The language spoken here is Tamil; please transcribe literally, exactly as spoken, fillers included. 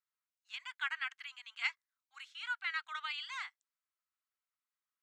என்ன கடை நடத்துறீங்க நீங்க? ஒரு ஹீரோ பேனா கூடவா இல்ல?